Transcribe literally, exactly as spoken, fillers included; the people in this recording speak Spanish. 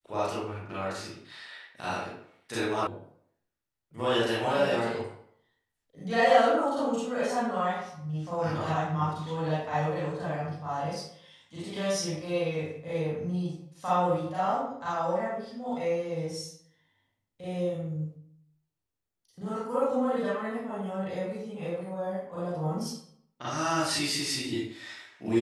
cuatro, por ejemplo, a ver si ah, tenemos algo. No, ya tenemos la de algo. Gladiador me gusta mucho, pero esa no es mi favorita, es más tipo la- algo que le gusta ver a mis padres. Yo te quiero decir que eh, mi favorita ahora mismo es, em, no recuerdo cómo le llaman en español, Everything Everywhere All at Once. Ah, sí, sí, sí. Uy,